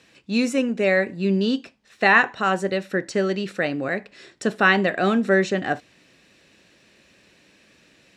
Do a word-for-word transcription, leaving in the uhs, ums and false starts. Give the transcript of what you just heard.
using their unique fat-positive fertility framework to find their own version of